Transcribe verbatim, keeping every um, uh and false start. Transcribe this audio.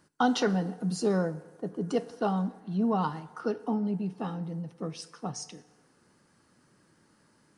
Unterman observed that the diphthong ui could only be found in the first cluster.